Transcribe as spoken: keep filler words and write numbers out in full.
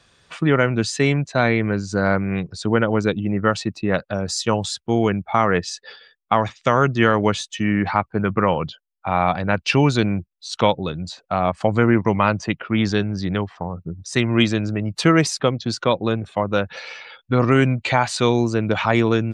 Roughly around the same time as um, so when I was at university at uh, Sciences Po in Paris, our third year was to happen abroad. Uh, and I'd chosen Scotland uh, for very romantic reasons, you know, for the same reasons many tourists come to Scotland for the the ruined castles and the Highlands.